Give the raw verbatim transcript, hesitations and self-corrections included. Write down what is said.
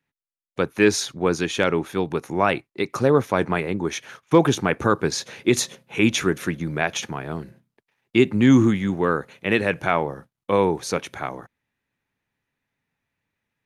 But this was a shadow filled with light. It clarified my anguish, focused my purpose. Its hatred for you matched my own. It knew who you were, and it had power. Oh, such power.